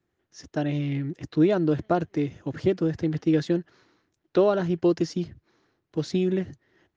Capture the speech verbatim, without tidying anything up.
se están eh, estudiando, es parte, objeto de esta investigación, todas las hipótesis posibles